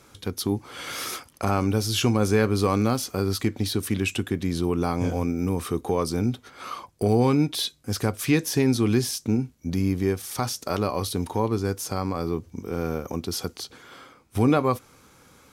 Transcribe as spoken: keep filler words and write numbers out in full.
dazu. Ähm, das ist schon mal sehr besonders. Also es gibt nicht so viele Stücke, die so lang ja. und nur für Chor sind. Und es gab vierzehn Solisten, die wir fast alle aus dem Chor besetzt haben. Also äh, und es hat wunderbar